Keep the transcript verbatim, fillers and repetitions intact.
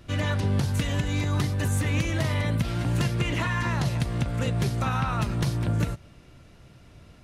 Till you hit the ceiling. Flip it high, flip it far.